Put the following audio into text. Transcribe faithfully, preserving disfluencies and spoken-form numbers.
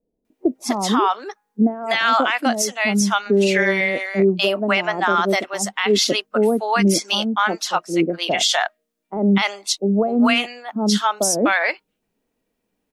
to Tom. Tom. Now, now I got to know Tom through a webinar that was actually put forward to me on toxic leadership. And when Tom spoke,